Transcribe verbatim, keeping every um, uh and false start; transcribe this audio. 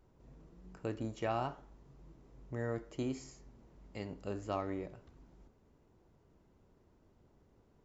Kadijah Myrtis and Azaria